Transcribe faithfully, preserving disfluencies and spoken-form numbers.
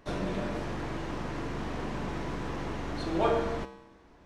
So what